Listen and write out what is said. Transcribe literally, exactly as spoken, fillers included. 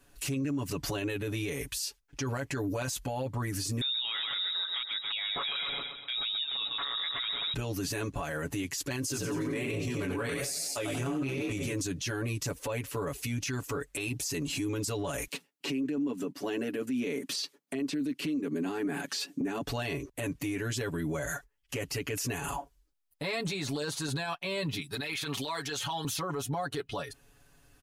Kingdom of the Planet of the Apes. Director Wes Ball breathes new. Build his empire at the expense of the remaining human race. A young ape begins a journey to fight for a future for apes and humans alike. Kingdom of the Planet of the Apes. Enter the kingdom in IMAX, now playing, and theaters everywhere. Get tickets now. Angie's List is now Angie, the nation's largest home service marketplace.